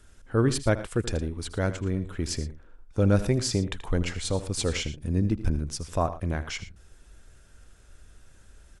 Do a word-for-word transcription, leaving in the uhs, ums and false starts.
Her respect for Teddy was gradually increasing, though nothing seemed to quench her self-assertion and independence of thought and action.